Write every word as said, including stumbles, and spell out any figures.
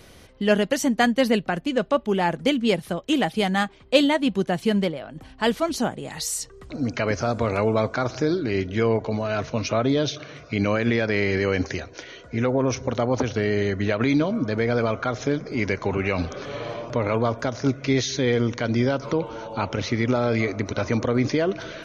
Los representantes del Partido Popular del Bierzo y Laciana en la Diputación de León. Alfonso Arias. Encabezada por Raúl Valcárcel, eh, yo como Alfonso Arias y Noelia de, de Oencia. Y luego los portavoces de Villablino, de Vega de Valcárcel y de Corullón. Por Raúl Valcárcel, que es el candidato a presidir la Diputación Provincial.